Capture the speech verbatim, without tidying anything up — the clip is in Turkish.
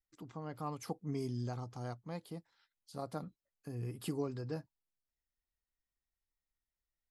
Upamecano çok meyilliler hata yapmaya ki zaten e, iki golde de